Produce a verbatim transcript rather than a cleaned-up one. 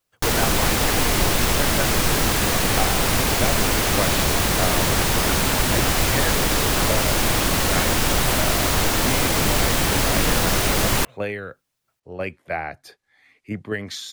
with that line. Uh, that's a good question. Um, I tend uh, uh, being my, my uh, player like that, he brings